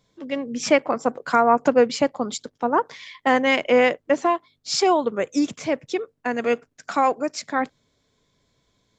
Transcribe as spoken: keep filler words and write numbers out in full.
bugün bir şey konuştuk, kahvaltıda böyle bir şey konuştuk falan. Yani e, mesela şey oldu, böyle ilk tepkim hani böyle kavga çıkart